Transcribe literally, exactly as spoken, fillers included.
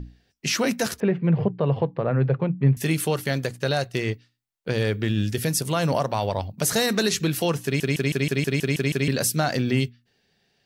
شوي تختلف من خطة لخطة، لأنه إذا كنت من ثري فور في عندك ثلاثة بالديفنسيف لاين وأربعة وراهم. بس خلينا نبلش بالفور ثري ثري ثري ثري ثري ثري الأسماء اللي